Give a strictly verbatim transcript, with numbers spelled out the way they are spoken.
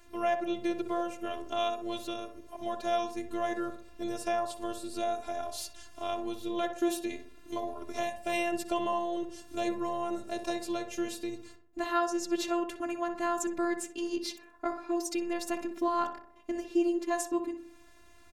more rapidly did the birds grow. Uh, was uh, mortality greater in this house versus that house? Uh, was electricity more? The fans come on, they run, that takes electricity. The houses which hold twenty-one thousand birds each are hosting their second flock, and the heating test will con-